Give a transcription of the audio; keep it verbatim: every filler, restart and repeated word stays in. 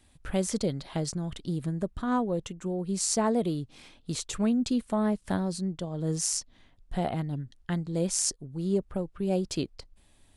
president has not even the power to draw his salary, his twenty-five thousand dollars per annum, unless we appropriate it.